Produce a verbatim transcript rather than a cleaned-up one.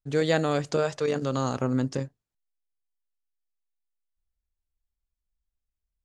Yo ya no estoy estudiando nada realmente.